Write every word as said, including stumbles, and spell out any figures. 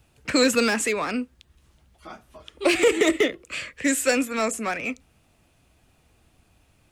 Who is the messy one? God, fuck. Who sends the most money?